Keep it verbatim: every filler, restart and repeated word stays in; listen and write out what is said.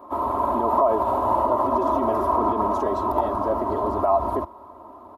you know, probably just a few minutes before the demonstration ends. I think it was about fifty